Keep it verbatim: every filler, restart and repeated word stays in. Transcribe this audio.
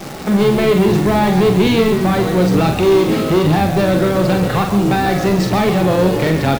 He made his brags if he in fight was lucky. He'd have their girls and cotton bags in spite of old Kentucky.